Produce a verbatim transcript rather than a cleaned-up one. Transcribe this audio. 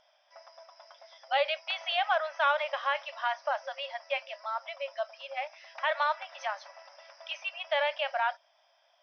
वहीं deputy CM Arun Sao ने कहा कि भाजपा सभी हत्या के मामले में गंभीर है, हर मामले की जांच होगी, किसी भी तरह के अपराध